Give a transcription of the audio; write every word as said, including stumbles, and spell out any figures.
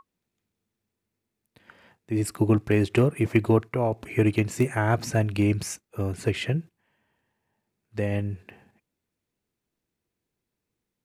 This is Google Play Store. If you go top here, you can see apps and games uh, section. Then